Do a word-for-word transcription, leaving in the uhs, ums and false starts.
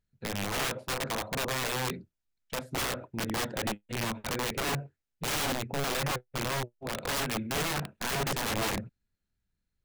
ان هو يتفرج على كوره بقى ايه، شاف بقى فيديوهات قديمه وحاجه زي كده، يعني يكون عليها اللي هو اول البيع عايز زمان.